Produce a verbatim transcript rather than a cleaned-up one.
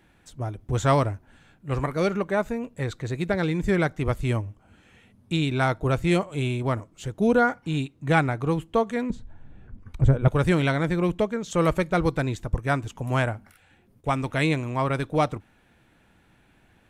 Vale, pues ahora, los marcadores lo que hacen es que se quitan al inicio de la activación. Y la curación, y bueno, se cura y gana Growth Tokens. O sea, la curación y la ganancia de Growth Tokens solo afecta al botanista, porque antes, como era cuando caían en una hora de cuatro,